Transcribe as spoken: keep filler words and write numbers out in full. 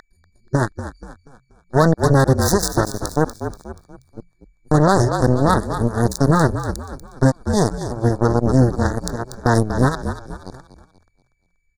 One cannot exist on the earth. For life and life on earth and on, but if we will imbue that by knowledge,